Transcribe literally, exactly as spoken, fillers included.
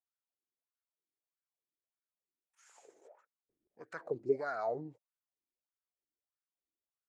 Está complicado.